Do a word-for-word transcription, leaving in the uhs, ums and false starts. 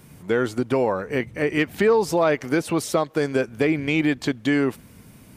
There's the door. It, it feels like this was something that they needed to do